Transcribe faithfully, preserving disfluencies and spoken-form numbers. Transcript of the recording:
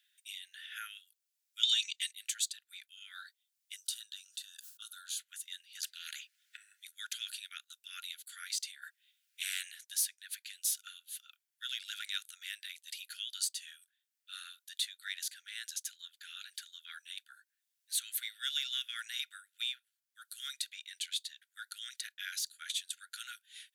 in how willing and interested we are in tending to others within his body. I mean, we're talking about the body of Christ here, and the significance of uh, really living out the mandate that he called us to. Uh, the two greatest commands is to love God and to love our neighbor. And so if we really love our neighbor, we, we're going to be interested. We're going to ask questions. We're going to